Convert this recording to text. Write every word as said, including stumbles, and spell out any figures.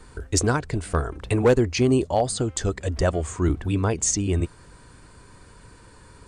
is not confirmed, and whether Ginny also took a devil fruit we might see in the